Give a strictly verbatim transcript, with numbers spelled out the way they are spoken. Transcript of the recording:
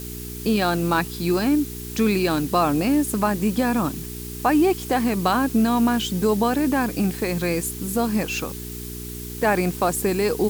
ایان مکیوئن، جولیان بارنز و دیگران. و یک دهه بعد نامش دوباره در این فهرست ظاهر شد. در این فاصله او